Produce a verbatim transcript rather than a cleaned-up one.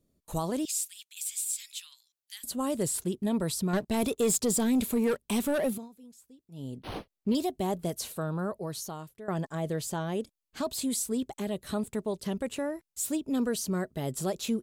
Quality sleep is essential. That's why the Sleep Number Smart Bed is designed for your ever-evolving sleep needs. Need a bed that's firmer or softer on either side? Helps you sleep at a comfortable temperature? Sleep Number Smart Beds let you